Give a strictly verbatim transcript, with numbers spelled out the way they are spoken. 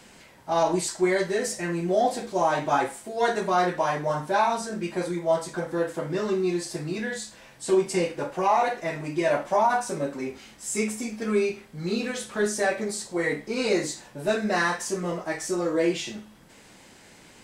Uh, we squared this and we multiplied by four divided by one thousand because we want to convert from millimeters to meters. So we take the product and we get approximately sixty-three meters per second squared is the maximum acceleration.